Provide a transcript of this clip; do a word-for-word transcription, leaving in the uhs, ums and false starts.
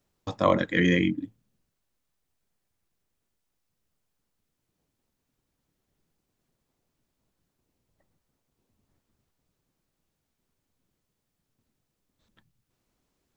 hasta ahora que vi de Ghibli.